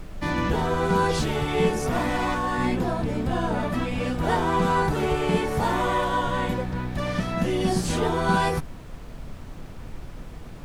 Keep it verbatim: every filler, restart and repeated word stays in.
Joy